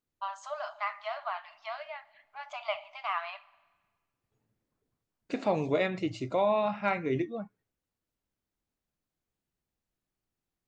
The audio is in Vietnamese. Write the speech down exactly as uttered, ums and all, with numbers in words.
Ờ, số lượng nam giới và nữ giới á, nó chênh lệch như thế nào em? Cái phòng của em thì chỉ có hai người nữ thôi.